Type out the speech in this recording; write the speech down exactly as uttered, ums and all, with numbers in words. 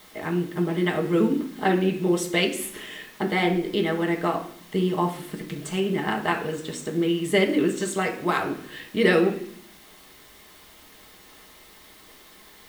I'm, I'm running out of room, I need more space. And then, you know, when I got the offer for the container, that was just amazing. It was just like, wow, you know,